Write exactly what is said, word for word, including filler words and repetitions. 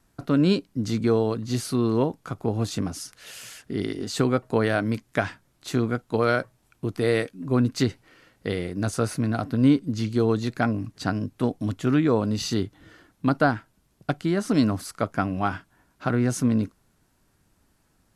後に授業時数を確保します。えー、小学校やみっか、中学校や予定ごにち、えー、夏休みの後に授業時間ちゃんと持ちるようにし、また秋休みのふつかかんは春休みに